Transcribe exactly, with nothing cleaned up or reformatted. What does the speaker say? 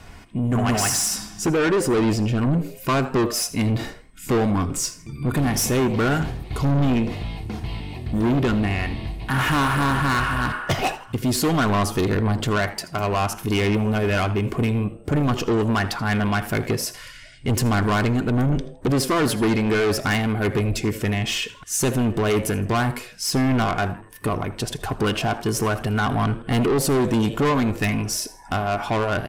Nice. So there it is, ladies and gentlemen. Five books in four months. What can I say, bruh? Call me Reader Man. Ah ha ha ha ha. If you saw my last video, my direct uh, last video, you'll know that I've been putting pretty much all of my time and my focus into my writing at the moment. But as far as reading goes, I am hoping to finish Seven Blades in Black soon. I've got like just a couple of chapters left in that one. And also the Growing Things uh, horror